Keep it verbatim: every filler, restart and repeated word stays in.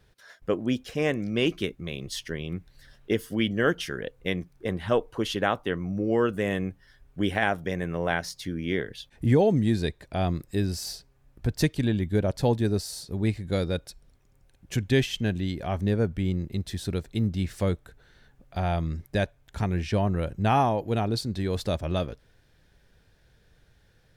but we can make it mainstream if we nurture it and, and help push it out there more than we have been in the last two years. Your music um, is particularly good. I told you this a week ago that traditionally I've never been into sort of indie folk, um, that kind of genre. Now, when I listen to your stuff, I love it.